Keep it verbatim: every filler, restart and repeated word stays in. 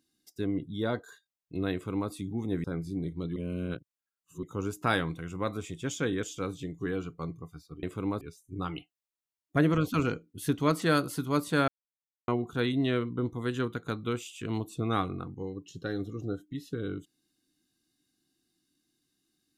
z tym, jak na informacji głównie z innych mediów korzystają. Także bardzo się cieszę i jeszcze raz dziękuję, że pan profesor informacji jest z nami. Panie profesorze, sytuacja, sytuacja na Ukrainie, bym powiedział, taka dość emocjonalna, bo czytając różne wpisy